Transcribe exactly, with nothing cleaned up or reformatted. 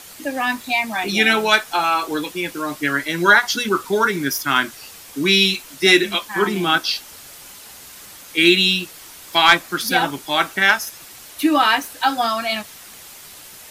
The wrong camera. You know what? Uh, we're looking at the wrong camera, and we're actually recording this time. We did uh, pretty much eighty-five percent yep. of a podcast. To us alone, and